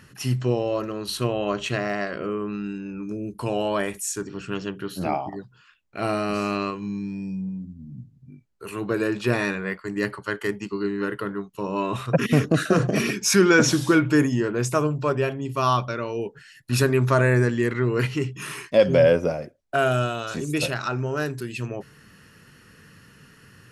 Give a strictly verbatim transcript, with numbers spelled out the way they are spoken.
Tipo, non so, c'è um, un Coez, ti faccio un esempio No. stupido, Ehm, robe del genere, quindi ecco perché dico che mi vergogno un po' sul- su quel periodo. È stato un po' di anni fa, però bisogna imparare dagli errori. E beh, sai, Eh, ci sta. invece al momento, diciamo,